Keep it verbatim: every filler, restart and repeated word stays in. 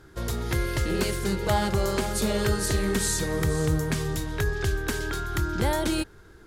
If the Bible tells you so.